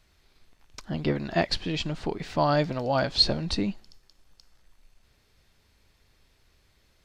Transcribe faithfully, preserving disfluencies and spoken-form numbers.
and give it an x position of forty-five and a y of seventy.